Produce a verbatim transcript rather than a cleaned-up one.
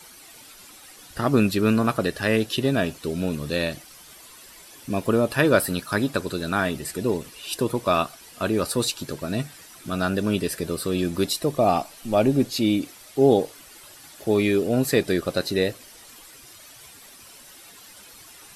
多分自分の中で耐えきれないと思うので、まあこれはタイガースに限ったことじゃないですけど、人とか、あるいは組織とかね、まあ何でもいいですけど、そういう愚痴とか悪口をこういう音声という形で